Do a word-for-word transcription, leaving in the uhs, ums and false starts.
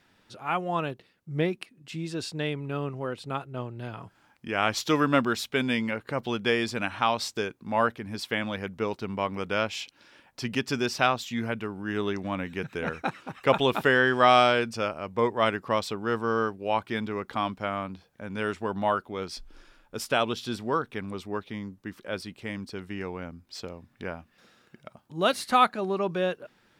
I want to make Jesus' name known where it's not known now. Yeah, I still remember spending a couple of days in a house that Mark and his family had built in Bangladesh. To get to this house, you had to really want to get there. A couple of ferry rides, a, a boat ride across a river, walk into a compound, and there's where Mark was established his work and was working as he came to V O M. So, yeah. yeah. Let's talk a little bit